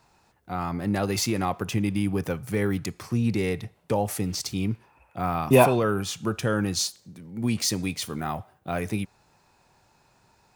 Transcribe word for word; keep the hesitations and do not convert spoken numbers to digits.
Um, and now they see an opportunity with a very depleted Dolphins team. Uh, yeah. Fuller's return is weeks and weeks from now. Uh, I think he